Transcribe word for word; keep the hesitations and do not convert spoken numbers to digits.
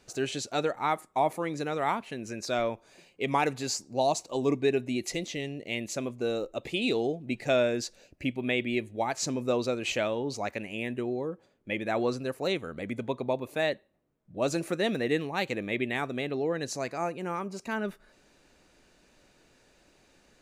There's just other off offerings and other options. And so it might have just lost a little bit of the attention and some of the appeal because people maybe have watched some of those other shows like an Andor. Maybe that wasn't their flavor. Maybe the Book of Boba Fett wasn't for them and they didn't like it. And maybe now the Mandalorian, it's like, oh, you know, I'm just kind of,